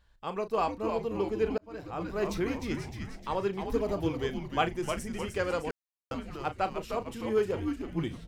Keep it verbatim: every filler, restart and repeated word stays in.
আমরা তো আপনার মতন লোকেদের ব্যাপারে হাল প্রায় ছেড়ে দিয়েছি। আমাদের মিথ্যে কথা বলবেন, বাড়িতে সিসিটিভি ক্যামেরা আর তারপর সব চুরি হয়ে যাবে। পুলিশ